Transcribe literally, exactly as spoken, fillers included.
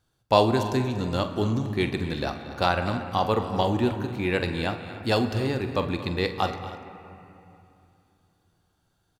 പൗരസ്ത്യയിൽ നിന്ന് ഒന്നും കേട്ടിരുന്നില്ല, കാരണം അവർ മൗര്യർക്ക് കീഴടങ്ങിയ യൗധേയ റിപ്പബ്ലിക്കിന്റെ അധി